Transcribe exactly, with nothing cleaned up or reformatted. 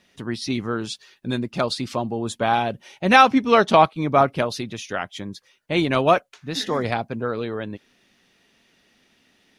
the receivers, and then the Kelce fumble was bad. And now people are talking about Kelce distractions. Hey, you know what? This story happened earlier in the